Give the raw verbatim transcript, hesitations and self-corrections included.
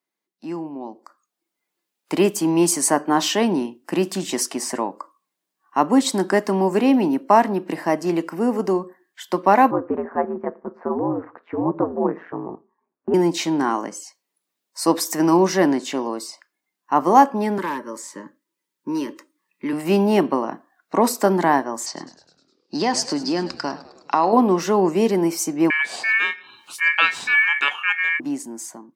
И умолк. Третий месяц отношений – критический срок. Обычно к этому времени парни приходили к выводу, что пора бы переходить от поцелуев к чему-то большему. И начиналось. Собственно, уже началось. А Влад мне нравился. Нет, любви не было, просто нравился. Я студентка, а он уже уверенный в себе бизнесом.